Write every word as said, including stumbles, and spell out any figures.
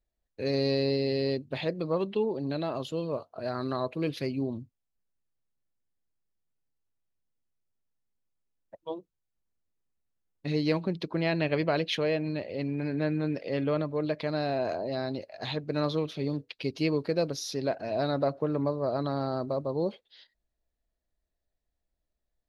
أه بحب برضو إن أنا أزور يعني على طول الفيوم. هي ممكن تكون يعني غريبة عليك شوية إن إن إن إن- اللي هو أنا بقول لك أنا يعني أحب إن أنا أزور الفيوم كتير وكده، بس لأ، أنا بقى كل مرة أنا بقى بروح.